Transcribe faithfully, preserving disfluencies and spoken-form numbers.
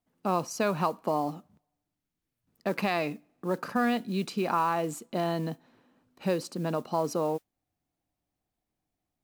Oh, so helpful. Okay, recurrent U T Is in postmenopausal